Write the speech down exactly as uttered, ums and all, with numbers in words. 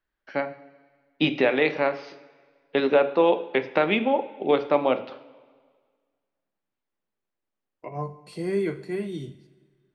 Ajá, y te alejas, ¿el gato está vivo o está muerto? Ok, ok.